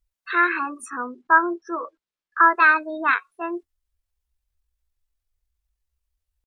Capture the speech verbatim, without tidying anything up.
他还曾帮助澳大利亚先